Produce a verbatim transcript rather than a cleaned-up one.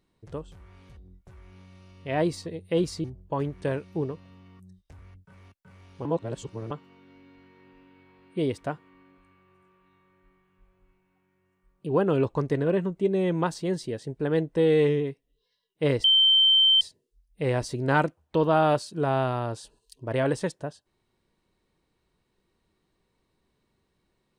dos e A C Pointer uno. Vamos a su problema. Y ahí está. Y bueno, los contenedores no tienen más ciencia, simplemente es eh, asignar todas las variables estas